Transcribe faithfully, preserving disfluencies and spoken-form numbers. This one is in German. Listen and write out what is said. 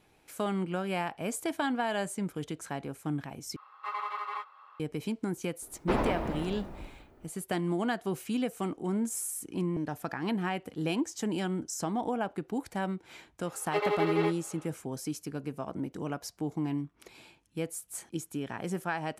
Von Gloria Estefan war das im Frühstücksradio von Reisü. Wir befinden uns jetzt Mitte April. Es ist ein Monat, wo viele von uns in der Vergangenheit längst schon ihren Sommerurlaub gebucht haben. Doch seit der Pandemie sind wir vorsichtiger geworden mit Urlaubsbuchungen. Jetzt ist die Reisefreiheit